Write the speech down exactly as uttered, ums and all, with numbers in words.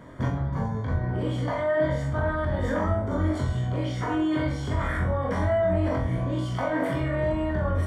Ich lerne Spanisch und Deutsch, ich spiele Schach und Klavier, ich kämpfe, gewinne und